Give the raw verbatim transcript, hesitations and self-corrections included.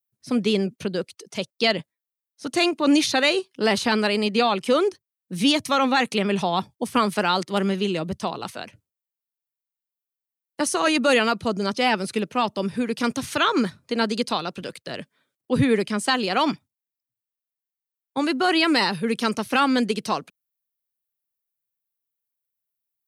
som din produkt täcker. Så tänk på att nischa dig, lär känna din idealkund, vet vad de verkligen vill ha och framförallt vad de är villiga att betala för. Jag sa i början av podden att jag även skulle prata om hur du kan ta fram dina digitala produkter och hur du kan sälja dem. Om vi börjar med hur du kan ta fram en digital produkt.